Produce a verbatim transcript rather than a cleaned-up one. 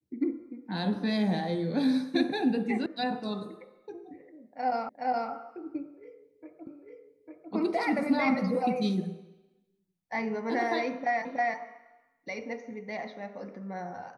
عارفاها أيوه ده أنتِ ذوقِك اتغيّر خالص. آه، آه. ما كنت كنتش قاعدة بتسمعي عبد متضايقة الحليم شوية. كتير. أيوه، ما أنا أنا فاك لقيت لقيت نفسي متضايقة شوية، فقُلت أمّا